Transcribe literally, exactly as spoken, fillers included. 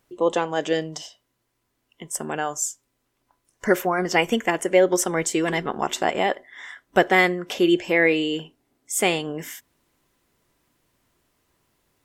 both John Legend and someone else performed, and I think that's available somewhere too, and I haven't watched that yet. But then Katy Perry sang